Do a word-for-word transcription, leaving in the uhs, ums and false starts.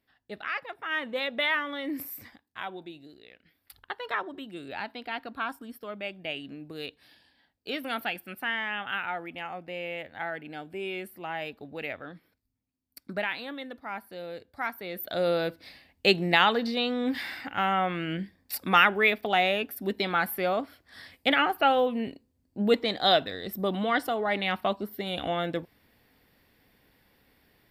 If I can find that balance, I will be good. I think I will be good. I think I could possibly start back dating, but it's going to take some time. I already know that. I already know this, like, whatever. But I am in the process process of acknowledging um, my red flags within myself and also within others. But more so right now, focusing on the